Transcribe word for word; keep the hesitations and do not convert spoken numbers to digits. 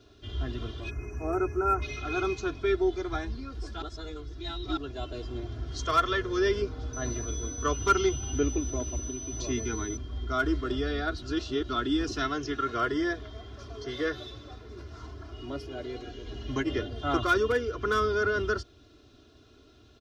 हाँ जी बिल्कुल। और अपना अगर हम छत पे वो करवाएं लग जाता है इसमें, स्टार लाइट हो जाएगी। हाँ जी बिल्कुल प्रॉपरली, बिल्कुल प्रॉपर, बिल्कुल ठीक है भाई। गाड़ी बढ़िया है यार, ये गाड़ी है, सेवन सीटर गाड़ी है, ठीक है, मस्त गाड़ी है, बिल्कुल बढ़िया। हाँ। तो काजू भाई अपना अगर अंदर